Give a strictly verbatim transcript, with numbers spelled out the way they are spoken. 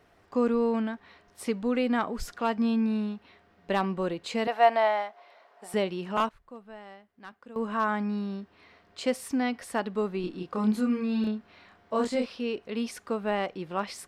korun, cibuli na uskladnění, brambory červené, zelí hlávkové na krouhání, česnek sadbový i konzumní, ořechy lískové i vlašské,